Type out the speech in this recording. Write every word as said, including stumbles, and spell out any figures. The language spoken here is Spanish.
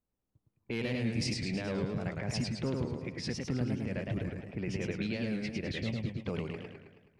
Eran indisciplinados para casi todo excepto la literatura, que les servía de inspiración pictórica.